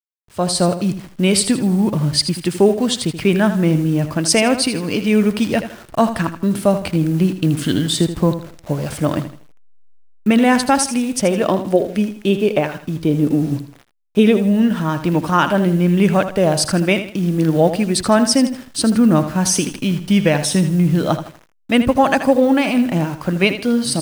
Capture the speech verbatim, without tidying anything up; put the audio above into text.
For så i næste uge at skifte fokus til kvinder med mere konservative ideologier og kampen for kvindelig indflydelse på højrefløjen. Men lad os først lige tale om, hvor vi ikke er i denne uge. Hele ugen har demokraterne nemlig holdt deres konvent i Milwaukee, Wisconsin, som du nok har set i diverse nyheder. Men på grund af coronaen er konventet, som